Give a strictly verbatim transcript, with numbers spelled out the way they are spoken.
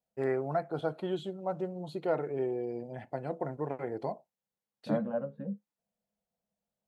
Eh, una cosa es que yo soy más de música eh, en español, por ejemplo, reggaetón, Ah, ¿sí? claro, sí.